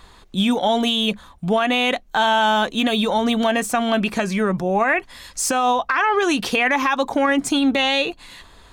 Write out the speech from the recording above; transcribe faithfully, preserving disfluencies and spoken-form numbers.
you only wanted, uh, you know, you only wanted someone because you were bored. So I don't really care to have a quarantine bae.